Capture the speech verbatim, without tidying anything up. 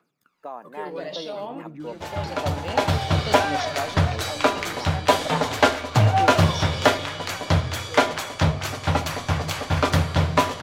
ก่อนหน้านี้ก็ยังทำตัว